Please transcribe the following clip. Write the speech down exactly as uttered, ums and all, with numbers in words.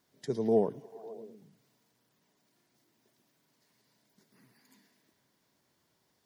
to the Lord.